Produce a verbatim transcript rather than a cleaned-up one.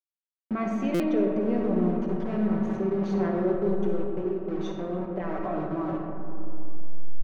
مسیر جاده رمانتیک مسیر شراب و جاده بشرا در آلمان.